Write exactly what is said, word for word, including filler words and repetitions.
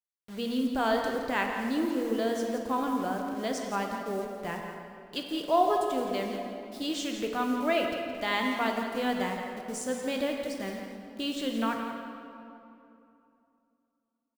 Vinipal to attack new rulers in the Commonwealth lest by the hope that if he overthrew him, he should become great, than by the fear that if he submitted to them, he should not